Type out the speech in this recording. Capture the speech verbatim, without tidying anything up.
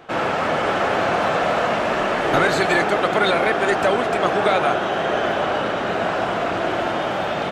A ver si el director nos pone la rep de esta última jugada.